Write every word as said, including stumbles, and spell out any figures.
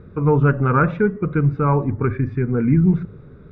продолжать наращивать потенциал и профессионализм